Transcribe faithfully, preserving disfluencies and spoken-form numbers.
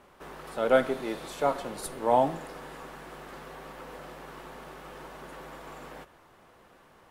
So don't get the instructions wrong.